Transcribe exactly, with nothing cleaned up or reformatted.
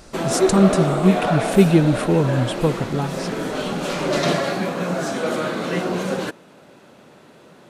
The stunted, weakly figure before him spoke at last.